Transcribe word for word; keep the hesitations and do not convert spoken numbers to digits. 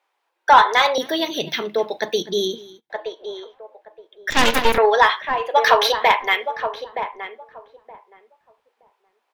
ก่อนหน้านี้ก็ยังเห็นทำตัวปกติดีปกติดีใครจะรู้ล่ะว่าเขาคิดแบบนั้นว่าเขาคิดแบบนั้นว่าเขาคิดแบบนั้น